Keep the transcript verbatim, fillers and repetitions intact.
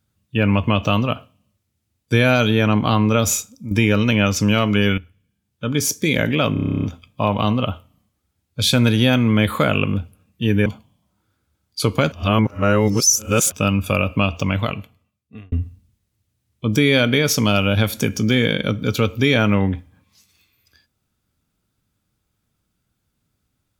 genom att möta andra. Det är genom andras delningar som jag blir, jag blir speglad av andra. Jag känner igen mig själv i det. Så på ett sätt har jag resten för att möta mig själv. Mm. Och det är det som är häftigt. Och det, jag, jag tror att det är nog...